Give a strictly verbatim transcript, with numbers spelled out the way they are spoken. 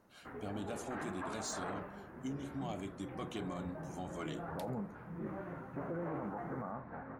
permet d'affronter des dresseurs uniquement avec des Pokémon pouvant voler.